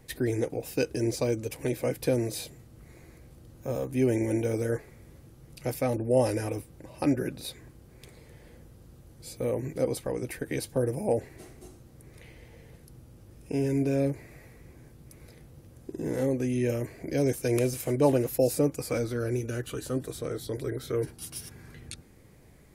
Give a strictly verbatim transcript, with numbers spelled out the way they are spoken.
screen that will fit inside the twenty-five ten's uh, viewing window there. I found one out of hundreds. So that was probably the trickiest part of all. And, uh, you know, the, uh, the other thing is, if I'm building a full synthesizer, I need to actually synthesize something, so